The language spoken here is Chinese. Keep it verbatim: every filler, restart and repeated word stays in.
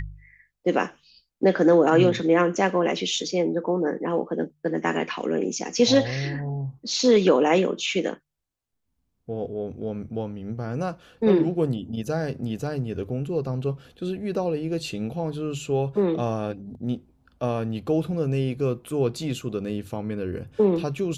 对吧？那可能我要用什么样的架构来去实现这功能，然后我可能跟他大概讨论一下，其实是有来有去的。我我我我明白。那那如嗯果你你在你在你的工作当中，就是遇到了一个情况，就是说，嗯呃，你呃你沟通的那一个做技术的那一方面的人，嗯。他就是